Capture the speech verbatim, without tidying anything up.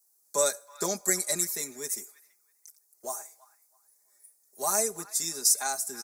But don't bring anything with you. Why? Why would Jesus ask the